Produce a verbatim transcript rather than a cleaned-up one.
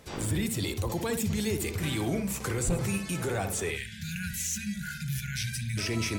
Зрители, покупайте билетик. Триумф красоты и грации. Парад самых обворожительных женщин